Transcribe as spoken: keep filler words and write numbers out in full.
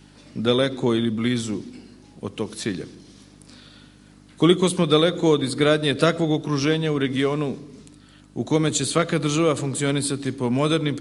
daleko ili blizu od tog cilja. Koliko smo daleko od izgradnje takvog okruženja u regionu u kome će svaka država funkcionisati po modernim